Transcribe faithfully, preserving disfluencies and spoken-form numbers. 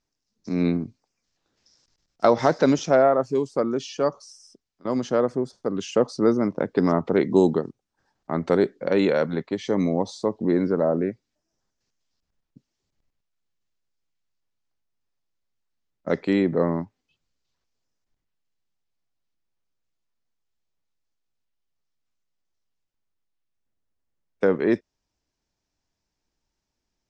مم. او حتى مش هيعرف يوصل للشخص. لو مش هيعرف يوصل للشخص لازم نتأكد من عن طريق جوجل، عن طريق اي ابلكيشن موثق بينزل عليه. اكيد اه. طب ايه؟